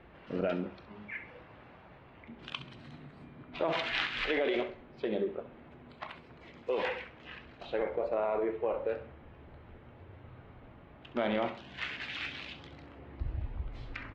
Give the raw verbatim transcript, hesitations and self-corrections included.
Avranno. No, regalino, segna Luca. Oh, c'è qualcosa di più forte? Vieni, va.